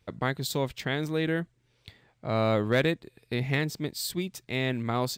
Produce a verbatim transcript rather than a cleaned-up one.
Microsoft Translator, uh, Reddit Enhancement Suite, and Mouse